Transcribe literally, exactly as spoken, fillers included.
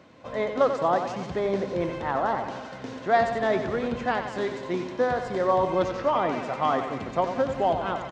It looks like she's been in L A. Dressed in a green tracksuit, the thirty-year-old was trying to hide from photographers while out